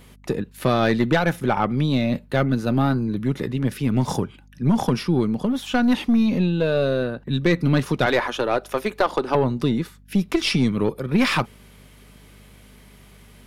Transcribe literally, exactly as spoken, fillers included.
فاللي بيعرف بالعامية كان من زمان البيوت القديمة فيها منخل. المنخل شو؟ المنخل بس عشان يحمي البيت انه ما يفوت عليه حشرات، ففيك تاخد هواء نظيف، في كل شيء يمرق، الريحة